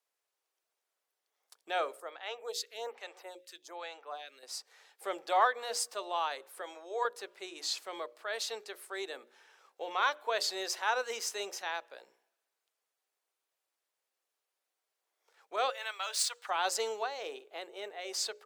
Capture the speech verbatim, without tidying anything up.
No, from anguish and contempt to joy and gladness, from darkness to light, from war to peace, from oppression to freedom. Well, my question is, how do these things happen? Well, in a most surprising way and in a surprising